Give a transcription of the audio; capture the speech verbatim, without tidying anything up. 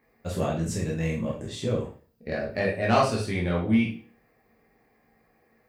That's why I didn't say the name of the show. Yeah, and and also, so you know, we